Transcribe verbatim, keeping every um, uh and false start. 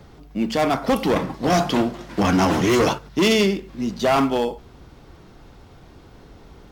Mchana kutwa watu wanauliwa. Hii ni jambo